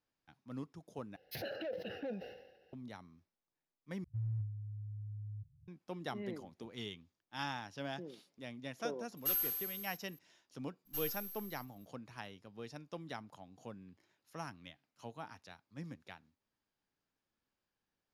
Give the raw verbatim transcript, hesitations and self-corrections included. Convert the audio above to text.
มนุษย์ทุกคนน่ะ ต้มยำไม่ ต้มอืยำเป็นขอม งตัวเอง อา ใช่ไหม อืม อย่าง อย่าง ถถ้า ูถ้าก สมมุติเราเปรียบเทียบง่าย ๆ เช่น สมมุติเวอร์ชันต้มยำของคนไทย กับเวอร์ชันต้มยำของคนฝรั่งเนี่ย เขาก็อาจจะไม่เหมือนกัน